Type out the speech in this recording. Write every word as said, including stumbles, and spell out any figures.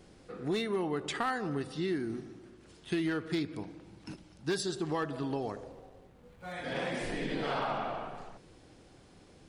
We will return with you to your people. This is the word of the Lord. Thanks be to God.